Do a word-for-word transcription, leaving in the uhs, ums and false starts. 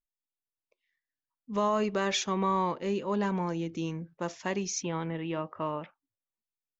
وای بر شما ای علمای دین و فریسیان ریاکار!